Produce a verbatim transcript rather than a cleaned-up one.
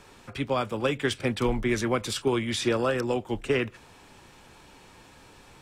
People have the Lakers pinned to him because he went to school at U C L A, a local kid.